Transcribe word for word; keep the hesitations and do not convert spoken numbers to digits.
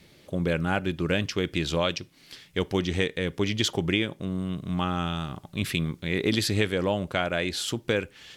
com o Bernardo e durante o episódio eu pude, eu pude descobrir um, uma... Enfim, ele se revelou um cara aí super